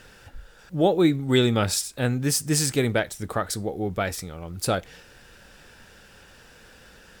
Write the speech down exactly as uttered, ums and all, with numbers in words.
What we really must, and this this is getting back to the crux of what we're basing it on. So